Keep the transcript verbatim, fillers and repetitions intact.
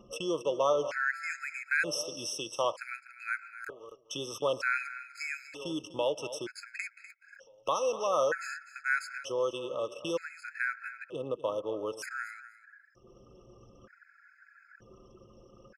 two of the large events that you see talked about, where Jesus went to huge multitudes. By and large, the majority of healings that happened in the Bible were